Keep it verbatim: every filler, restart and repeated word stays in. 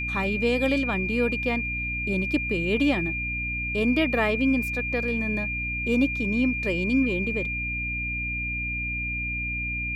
ഹൈവേകളിൽ വണ്ടിയോടിക്കാൻ എനിക്ക് പേടിയാണ്. എൻറെ ഡ്രൈവിംഗ് ഇൻസ്ട്രക്ടറിൽ നിന്ന് എനിക്ക് ഇനിയും ട്രെയിനിങ് വേണ്ടിവരും.